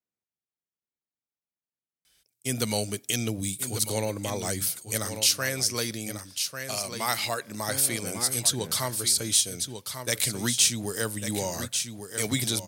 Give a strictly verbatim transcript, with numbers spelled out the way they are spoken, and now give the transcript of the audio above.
in the moment, in the week, in what's the going moment, on in my in life, week, and I'm translating, and I'm translating uh, my heart and my feelings my into, a congress, into a conversation that can reach you wherever you are, you wherever and we can just